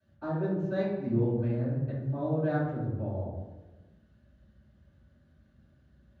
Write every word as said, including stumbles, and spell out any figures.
Ivan thanked the old man and followed after the ball.